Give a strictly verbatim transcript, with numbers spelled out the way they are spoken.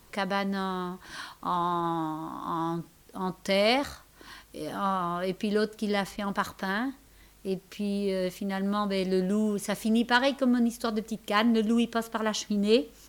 cabane en, en, en, en terre, et, en, et puis l'autre qui l'a fait en parpaing. Et puis euh, finalement, ben, le loup, ça finit pareil comme une histoire de petite canne. Le loup, il passe par la cheminée.